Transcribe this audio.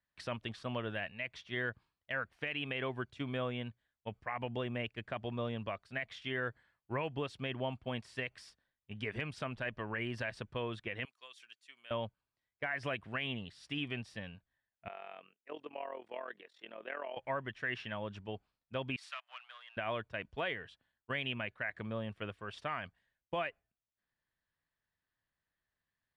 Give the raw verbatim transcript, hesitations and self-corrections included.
something similar to that next year. Eric Fetty made over two million dollars. Will probably make a couple million bucks next year. Robles made one point six. You give him some type of raise, I suppose. Get him closer to two mil. Guys like Rainey, Stevenson, um, Ildemaro Vargas, you know, they're all arbitration eligible. They'll be sub one million dollars type players. Rainey might crack a million for the first time. But